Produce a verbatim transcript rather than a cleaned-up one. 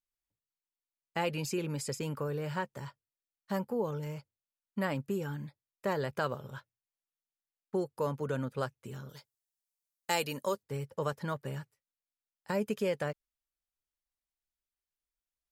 Äidin silmissä sinkoilee hätä. Hän kuolee. Näin pian. Tällä tavalla. Puukko on pudonnut lattialle. Äidin otteet ovat nopeat. Äiti kietää.